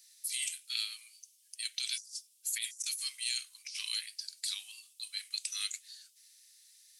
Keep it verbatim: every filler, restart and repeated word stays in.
viel. Ähm, ich habe da das Fenster vor mir und schaue in den grauen Novembertag